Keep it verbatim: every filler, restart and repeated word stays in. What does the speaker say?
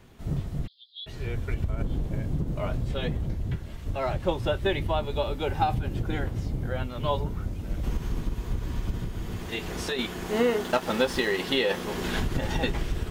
Yeah, pretty much. Yeah. All right, so, all right, cool. So at thirty-five, we've got a good half inch clearance around the nozzle. You can see mm. up in this area here.